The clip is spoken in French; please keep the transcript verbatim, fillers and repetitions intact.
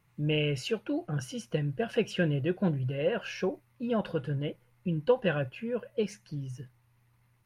Mais surtout un système perfectionné de conduit d'air chaud y entretenait une température exquise.